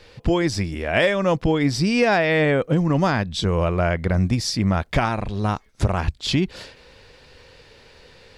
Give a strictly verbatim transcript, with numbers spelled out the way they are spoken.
Poesia, è una poesia, è, è un omaggio alla grandissima Carla Fracci.